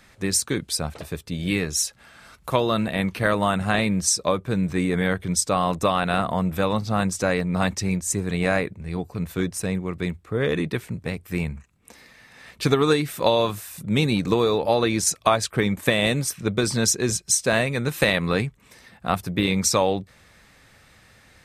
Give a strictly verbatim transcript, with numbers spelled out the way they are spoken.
their scoops after fifty years. Colin and Caroline Haynes opened the American-style diner on Valentine's Day in nineteen seventy-eight. The Auckland food scene would have been pretty different back then. To the relief of many loyal Ollie's ice cream fans, the business is staying in the family after being sold